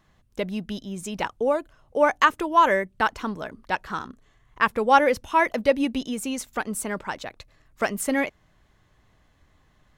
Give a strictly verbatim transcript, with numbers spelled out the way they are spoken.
W B E Z dot org, or afterwater dot tumblr dot com. Afterwater is part of W B E Z's Front and Center project. Front and Center